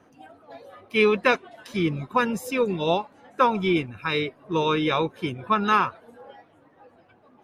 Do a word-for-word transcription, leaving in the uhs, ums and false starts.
叫得乾坤燒鵝，當然係內有乾坤啦